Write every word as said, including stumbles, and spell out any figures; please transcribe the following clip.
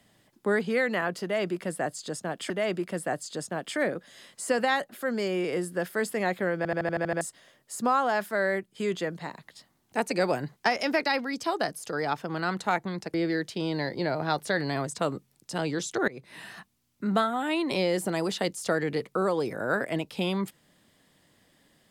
We're here now today because that's just not true. Today because that's just not true. So that, for me, is the first thing I can remember. Small effort, huge impact. That's a good one. I, in fact, I retell that story often when I'm talking to your teen or, you know, how it started, and I always tell tell your story. Mine is, and I wish I'd started it earlier, and it came